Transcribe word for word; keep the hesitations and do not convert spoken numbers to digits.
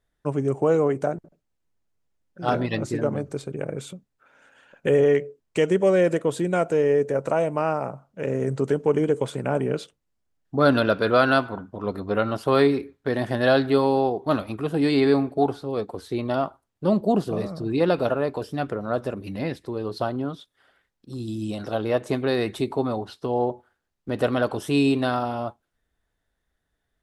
los videojuegos y tal. Ah, Ya, mira, entiendo. básicamente sería eso. Eh, ¿qué tipo de, de cocina te, te atrae más eh, en tu tiempo libre cocinar y eso? Bueno, la peruana, por, por lo que peruano soy, pero en general yo, bueno, incluso yo llevé un curso de cocina, no un curso, Ah, estudié la carrera de cocina, pero no la terminé, estuve dos años y en realidad siempre de chico me gustó meterme a la cocina,